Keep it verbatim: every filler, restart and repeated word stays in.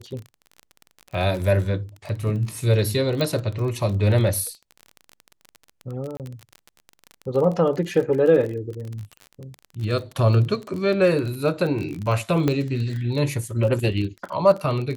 ki. Ha, ver, ver petrol veresiye vermezse petrol çal dönemez. Ha. O zaman tanıdık şoförlere veriyordur yani. Ya tanıdık böyle zaten baştan beri bil- bilinen şoförlere veriyor. Ama tanıdık